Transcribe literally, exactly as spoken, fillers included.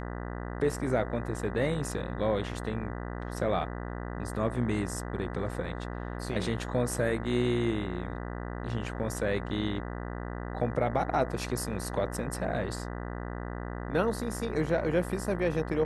pesquisar com antecedência, igual a gente tem, sei lá, uns nove meses por aí pela frente, Sim. a gente consegue a gente consegue comprar barato, acho que assim, uns quatrocentos reais. Não, sim, sim, eu já, eu já fiz essa viagem anterior